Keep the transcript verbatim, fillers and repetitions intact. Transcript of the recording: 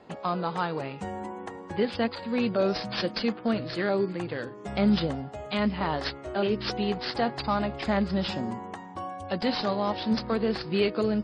on the highway. This X three boasts a two point oh liter engine, and has a eight speed Steptronic transmission. Additional options for this vehicle include